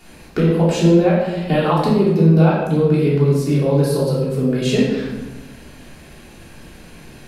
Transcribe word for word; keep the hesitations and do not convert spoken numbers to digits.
Pick option there, and after you've done that, you'll be able to see all this sorts of information.